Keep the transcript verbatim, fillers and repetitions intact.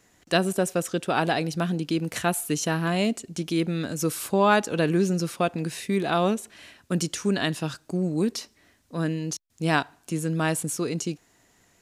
Das ist das, was Rituale eigentlich machen. Die geben krass Sicherheit, die geben sofort oder lösen sofort ein Gefühl aus und die tun einfach gut. Und ja, die sind meistens so integriert.